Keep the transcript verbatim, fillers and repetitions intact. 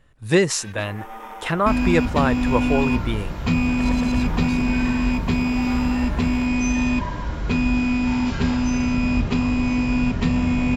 This, then, cannot be applied to a holy being.